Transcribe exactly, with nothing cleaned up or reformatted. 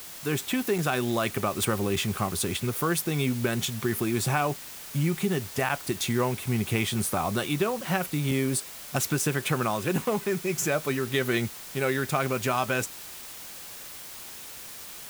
There's two things I like about this Revelation conversation. The first thing you mentioned briefly is how you can adapt it to your own communication style. That you don't have to use a specific terminology. I know in the example you're giving, you know, you're talking about job as